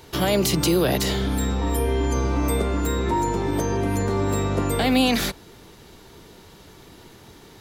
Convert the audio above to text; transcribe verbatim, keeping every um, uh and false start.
Time to do it. I mean...